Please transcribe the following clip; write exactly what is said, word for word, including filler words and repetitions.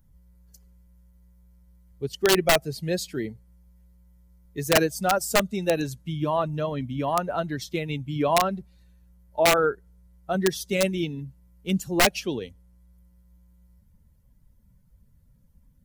What's great about this mystery is that it's not something that is beyond knowing, beyond understanding, beyond our understanding intellectually.